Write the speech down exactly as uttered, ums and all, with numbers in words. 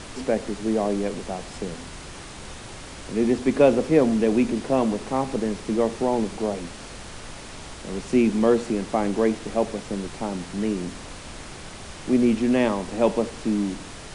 as we are yet without sin. And it is because of him that we can come with confidence to your throne of grace and receive mercy and find grace to help us in the time of need. We need you now to help us to